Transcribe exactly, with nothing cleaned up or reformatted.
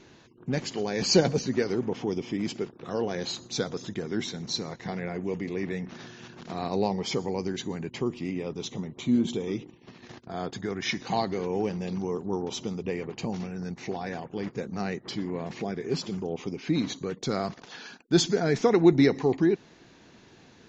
next to last Sabbath together before the feast, but our last Sabbath together, since uh, Connie and I will be leaving, uh, along with several others, going to Turkey uh, this coming Tuesday uh, to go to Chicago, and then we're, where we'll spend the Day of Atonement, and then fly out late that night to uh, fly to Istanbul for the feast. But uh, this, I thought it would be appropriate